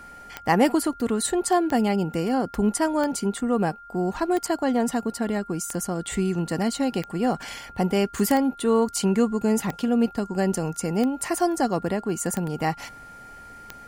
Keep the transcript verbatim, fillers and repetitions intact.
남해고속도로 순천 방향인데요. 동창원 진출로 막고 화물차 관련 사고 처리하고 있어서 주의 운전하셔야겠고요. 반대 부산 쪽 진교 부근 사 킬로미터 구간 정체는 차선 작업을 하고 있어서입니다.